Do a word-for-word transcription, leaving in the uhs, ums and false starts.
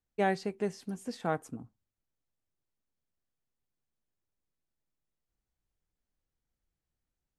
gerçekleşmesi şart mı?